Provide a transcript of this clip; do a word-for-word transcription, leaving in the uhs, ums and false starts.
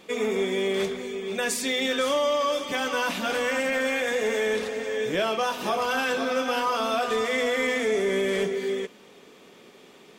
نسيلك نهر يا بحر المعالي